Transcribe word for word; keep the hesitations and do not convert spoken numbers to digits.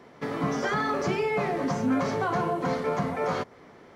Some tears must fall.